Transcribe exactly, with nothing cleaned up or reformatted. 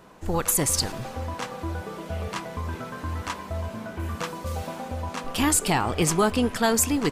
Fort system. Cascal is working closely with